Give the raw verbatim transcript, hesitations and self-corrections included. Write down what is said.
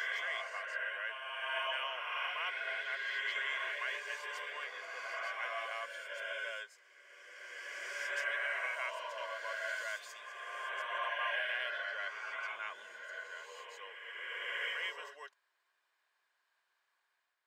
trade possibly, right? Now, my opinion, I think trade might, at this point, is might be an option just because this nigga people constantly talking about the draft season. It's been about adding draft picks, not losing draft picks. So, Ravens worth